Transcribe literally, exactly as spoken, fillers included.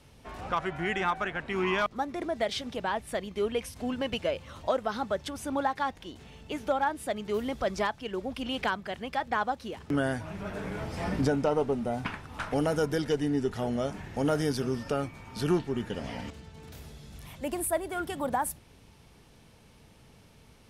काफी भीड़ यहाँ पर इकट्ठी हुई है। मंदिर में दर्शन के बाद सनी देओल एक स्कूल में भी गए और वहाँ बच्चों से मुलाकात की। इस दौरान सनी देओल ने पंजाब के लोगों के लिए काम करने का दावा किया। मैं जनता का बंदा उन्हां दा दिल कदी नहीं दिखाऊंगा, उन्हां दी जरूरतां जरूर पूरी करांगा। लेकिन सनी देओल के गुरदास